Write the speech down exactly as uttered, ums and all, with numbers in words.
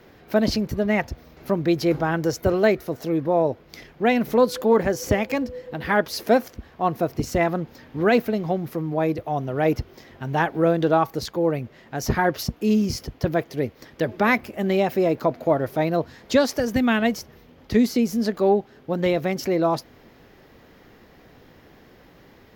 finishing to the net from B J Bandis. Delightful through ball. Ryan Flood scored his second and Harps fifth on fifty-seven, rifling home from wide on the right. And that rounded off the scoring as Harps eased to victory. They're back in the F A I Cup quarter-final, just as they managed two seasons ago when they eventually lost